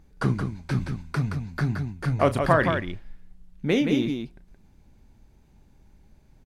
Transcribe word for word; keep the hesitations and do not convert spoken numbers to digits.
Oh, it's a party. Oh, it's a party. Maybe. Maybe.